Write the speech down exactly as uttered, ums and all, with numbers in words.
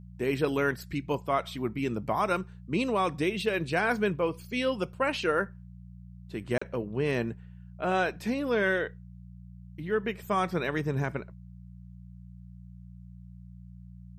Deja learns people thought she would be in the bottom. Meanwhile, Deja and Jasmine both feel the pressure to get a win. Uh, Taylor, your big thoughts on everything that happened?